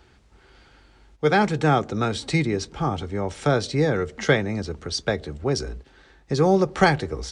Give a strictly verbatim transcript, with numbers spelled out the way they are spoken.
Without a doubt, the most tedious part of your first year of training as a prospective wizard is all the practical stuff.